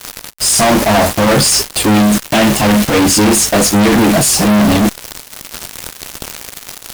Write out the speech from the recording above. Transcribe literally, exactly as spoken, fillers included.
Some authors treat antiphrases as merely a synonym.